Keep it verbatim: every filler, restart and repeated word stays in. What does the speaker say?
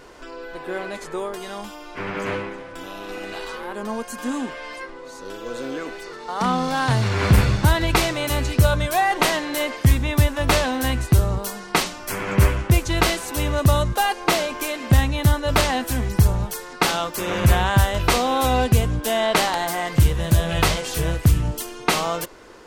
The girl next door, you know? I don't know what to do. So it wasn't Luke. Alright. Honey came in and she got me red-handed, creepy with the girl next door. Picture this, we were both butt naked, banging on the bathroom floor. How could I forget that I had given her an extra key? All the